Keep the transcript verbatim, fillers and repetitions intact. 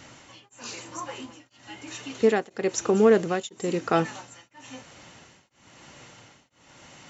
пираты Карибского моря два четыре ка